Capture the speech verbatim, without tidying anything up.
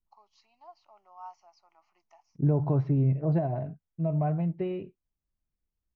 ¿Cocinas o lo asas o lo fritas? Lo cocino, o sea, normalmente